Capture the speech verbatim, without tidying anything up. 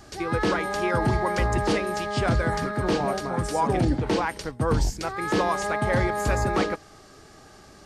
Feel it right here, we were meant to change each other. Walking through the black perverse, nothing's lost. I carry obsession like a